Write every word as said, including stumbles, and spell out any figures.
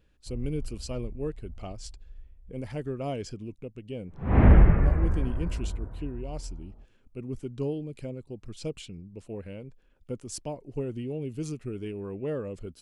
Some minutes of silent work had passed, and the haggard eyes had looked up again, not with any interest or curiosity, but with a dull mechanical perception beforehand that the spot where the only visitor they were aware of had